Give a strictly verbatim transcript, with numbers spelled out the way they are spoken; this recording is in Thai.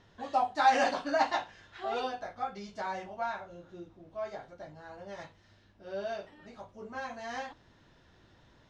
กูตกใจเลยตอนแรกเออแต่ก็ดีใจเพราะว่าเออคือกูก็อยากจะแต่งงานแล้วไงเออนี่ขอบคุณมากนะ